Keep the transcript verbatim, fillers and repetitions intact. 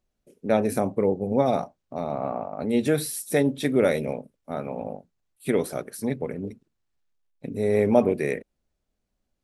ラージサンプルオーブンは、あにじゅっセンチぐらいの、あの、広さですね、これね。で、窓で